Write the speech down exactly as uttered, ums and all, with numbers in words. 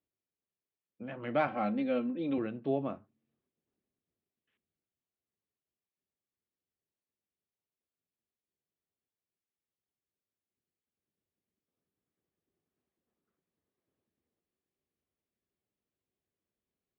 那没办法，那个印度人多嘛。